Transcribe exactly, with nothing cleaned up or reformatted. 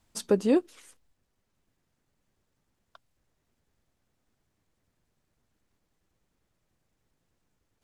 Was bei dir?